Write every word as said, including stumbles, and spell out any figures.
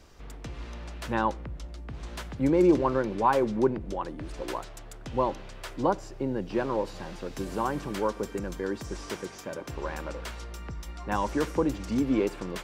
Now, you may be wondering why I wouldn't want to use the L U T. Well, L U Ts in the general sense are designed to work within a very specific set of parameters. Now, if your footage deviates from those